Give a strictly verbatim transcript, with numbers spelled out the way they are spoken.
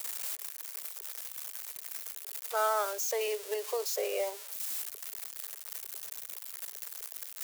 हाँ, सही बिल्कुल सही है।